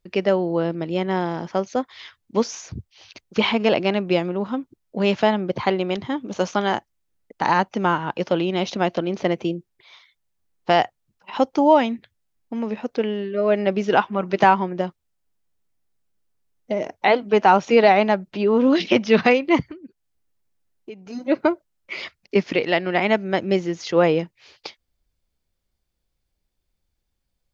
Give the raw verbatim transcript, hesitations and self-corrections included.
كده ومليانة صلصة. بص، في حاجة الأجانب بيعملوها وهي فعلا بتحلي منها، بس أصلا أنا قعدت مع إيطاليين، عشت مع إيطاليين سنتين، فحطوا واين. هم بيحطوا اللي هو النبيذ الأحمر بتاعهم ده. آه، علبة عصير عنب بيقولوا جوينا. اديله. يفرق لأنه العنب م- مزز شوية.